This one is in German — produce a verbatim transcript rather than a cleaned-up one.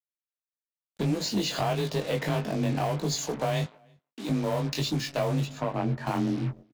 Genüsslich radelte Eckhart an den Autos vorbei, die im morgendlichen Stau nicht vorankamen.